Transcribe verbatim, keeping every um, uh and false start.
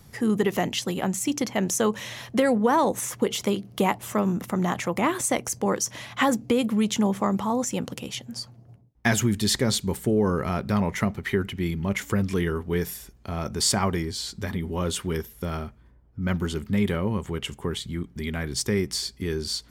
coup that eventually unseated him. So their wealth, which they get from, from natural gas exports, has big regional foreign policy implications. As we've discussed before, uh, Donald Trump appeared to be much friendlier with uh, the Saudis than he was with uh, members of NATO, of which, of course, you, the United States is